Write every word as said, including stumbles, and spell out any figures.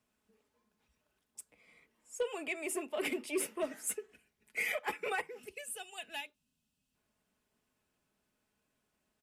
Someone give me some fucking cheese puffs. I might be somewhat like